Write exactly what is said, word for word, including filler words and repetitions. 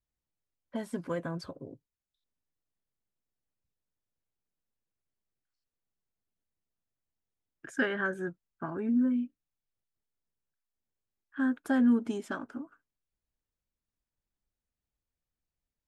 但是不会当宠物。所以它是保育类。它在陆地上的吗？